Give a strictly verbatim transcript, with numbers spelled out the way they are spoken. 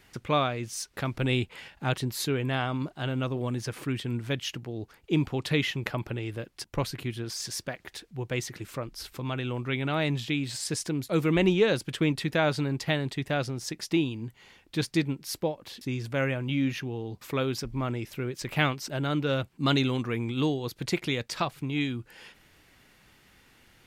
supplies company out in Suriname, and another one is a fruit and vegetable importation company that prosecutors suspect were basically fronts for money laundering. And I N G's systems over many years, between two thousand ten and two thousand sixteen, just didn't spot these very unusual flows of money through its accounts. And under money laundering laws, particularly a tough new